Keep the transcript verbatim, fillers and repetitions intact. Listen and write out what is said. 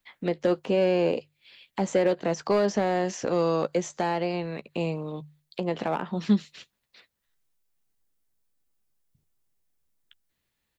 me toque hacer otras cosas o estar en, en, en el trabajo.